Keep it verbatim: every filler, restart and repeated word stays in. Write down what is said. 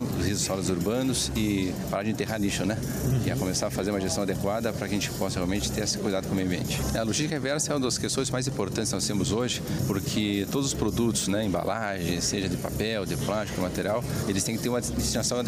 resíduos sólidos urbanos e parar de enterrar lixo, né? Uhum. E a começar a fazer uma gestão adequada para que a gente possa realmente ter esse cuidado com o meio ambiente. A logística reversa é uma das questões mais importantes que nós temos hoje, porque todos os produtos, né, embalagens, seja de papel, de plástico, material, eles têm que ter uma destinação